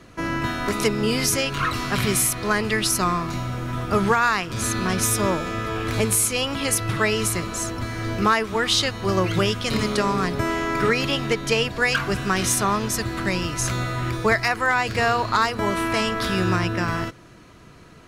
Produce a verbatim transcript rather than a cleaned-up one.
with the music of his splendor song. Arise, my soul, and sing his praises. My worship will awaken the dawn, greeting the daybreak with my songs of praise. Wherever I go, I will thank you, my God.